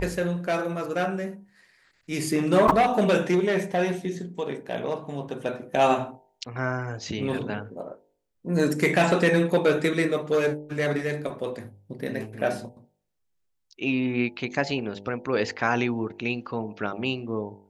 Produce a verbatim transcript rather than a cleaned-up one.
que ser un carro más grande. Y si no, no, convertible está difícil por el calor, como te platicaba. Ah, sí, No, verdad. ¿qué caso tiene un convertible y no poderle abrir el capote? No tiene Ujú. caso. ¿Y qué casinos? Por ejemplo, Excalibur, Lincoln, Flamingo.